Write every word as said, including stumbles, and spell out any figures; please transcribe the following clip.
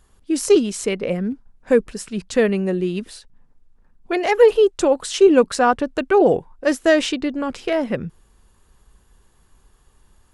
"You see," said Em, hopelessly turning the leaves, "whenever he talks she looks out at the door, as though she did not hear him."